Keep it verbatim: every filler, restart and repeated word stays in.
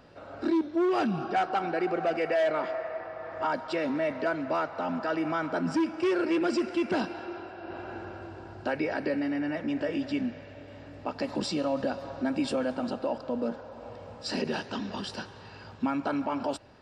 Ribuan datang dari berbagai daerah, Aceh, Medan, Batam, Kalimantan, zikir di masjid kita. Tadi ada nenek-nenek minta izin pakai kursi roda, nanti sudah datang satu Oktober. Saya datang Pak Ustaz, mantan Pangkos